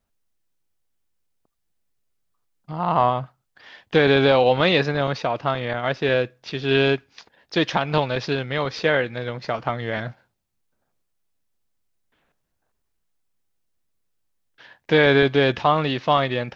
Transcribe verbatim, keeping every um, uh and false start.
啊，对对对，我们也是那种小汤圆，而且其实最传统的是没有馅儿的那种小汤圆。对对对，汤里放一点